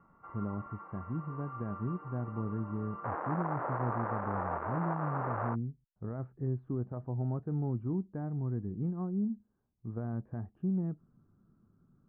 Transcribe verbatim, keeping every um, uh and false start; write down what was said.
اطلاعات صحیح و دقیق درباره اصول اعتقادی و باورهای آیین بهایی، رفع سوء تفاهمات موجود در مورد این آیین و تحکیم